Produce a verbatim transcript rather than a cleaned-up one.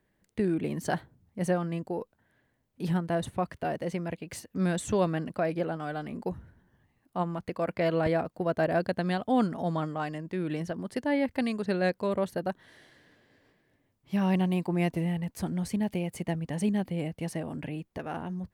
tyylinsä. Ja se on niinku ihan täys fakta, että esimerkiksi myös Suomen kaikilla noilla niinku ammattikorkeilla ja Kuvataideakatemialla on omanlainen tyylinsä, mutta sitä ei ehkä niinku silleen korosteta. Ja aina niinku mietitään, että no sinä teet sitä, mitä sinä teet, ja se on riittävää. Mut